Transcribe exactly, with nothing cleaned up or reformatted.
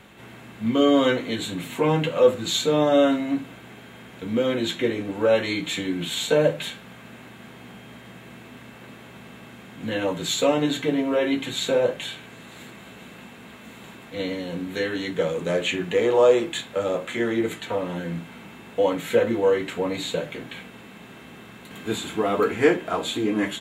moon is in front of the sun. The moon is getting ready to set. Now the sun is getting ready to set. And there you go. That's your daylight uh, period of time on February twenty-second. This is Robert Hitt. I'll see you next